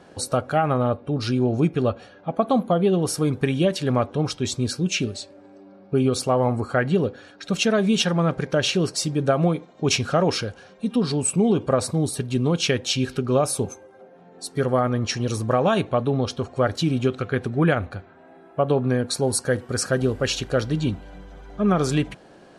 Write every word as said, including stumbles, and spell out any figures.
стакан, она тут же его выпила, а потом поведала своим приятелям о том, что с ней случилось. По ее словам, выходило, что вчера вечером она притащилась к себе домой очень хорошая и тут же уснула и проснулась среди ночи от чьих-то голосов. Сперва она ничего не разобрала и подумала, что в квартире идет какая-то гулянка. Подобное, к слову сказать, происходило почти каждый день. Она разлепила